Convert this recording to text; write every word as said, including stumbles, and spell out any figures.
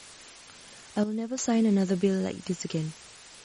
I will never sign another bill like this again.